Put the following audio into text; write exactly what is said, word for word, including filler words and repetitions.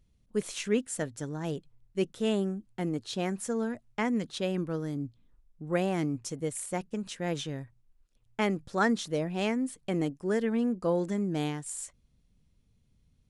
With shrieks of delight, the king and the chancellor and the chamberlain ran to this second treasure and plunged their hands in the glittering golden mass.